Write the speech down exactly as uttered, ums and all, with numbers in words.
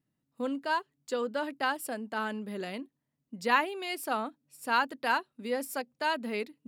हुनका चौदहटा सन्तान भेलनि जाहिमे सँ सातटा वयस्कता धरि